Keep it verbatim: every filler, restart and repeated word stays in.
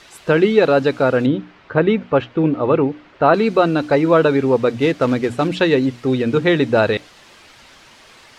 ಸ್ಥಳೀಯ ರಾಜಕಾರಣಿ ಖಲೀದ್ ಪಶ್ತೂನ್ ಅವರು ತಾಲಿಬಾನ್ನ ಕೈವಾಡವಿರುವ ಬಗ್ಗೆ ತಮಗೆ ಸಂಶಯ ಇತ್ತು ಎಂದು ಹೇಳಿದ್ದಾರೆ.